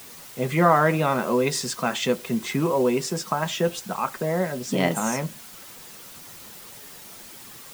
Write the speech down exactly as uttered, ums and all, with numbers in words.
If you're already on an Oasis class ship, can two Oasis class ships dock there at the same yes. time?